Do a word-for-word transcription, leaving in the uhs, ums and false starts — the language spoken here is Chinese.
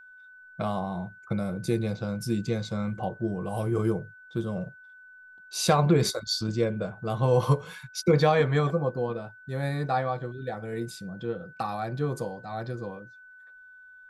啊，可能健健身，自己健身、跑步，然后游泳这种相对省时间的，然后社交也没有这么多的，因为打羽毛球不是两个人一起嘛，就是打完就走，打完就走，